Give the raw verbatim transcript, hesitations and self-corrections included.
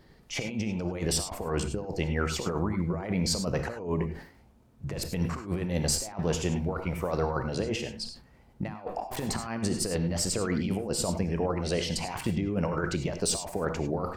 changing the way the software was built and you're sort of rewriting some of the code that's been proven and established and working for other organizations. Now, oftentimes it's a necessary evil. It's something that organizations have to do in order to get the software to work